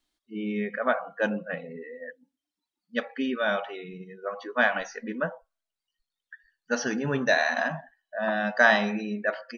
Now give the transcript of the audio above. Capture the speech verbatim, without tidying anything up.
thì các bạn cần phải nhập key vào thì dòng chữ vàng này sẽ biến mất. Giả sử như mình đã à, cài đặt cái